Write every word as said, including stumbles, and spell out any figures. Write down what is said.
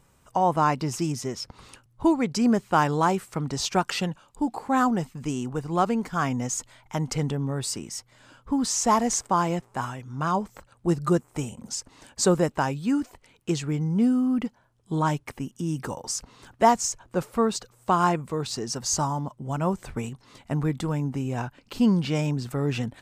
all thy diseases. Who redeemeth thy life from destruction, who crowneth thee with loving kindness and tender mercies, who satisfieth thy mouth with good things, so that thy youth is renewed like the eagles. That's the first five verses of Psalm one oh three, and we're doing the uh, King James Version